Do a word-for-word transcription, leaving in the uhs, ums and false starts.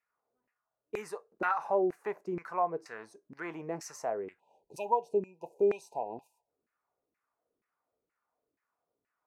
is that whole fifteen kilometres really necessary? Because I watched the, the first half,